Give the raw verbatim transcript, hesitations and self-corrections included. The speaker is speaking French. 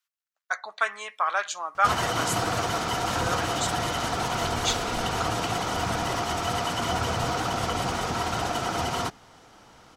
Accompagné par l'adjoint Barney Pasteur, l'heure est de se retrouver chez les Picoques.